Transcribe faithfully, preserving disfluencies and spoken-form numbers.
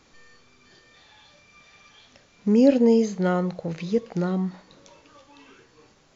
мир наизнанку вьетнам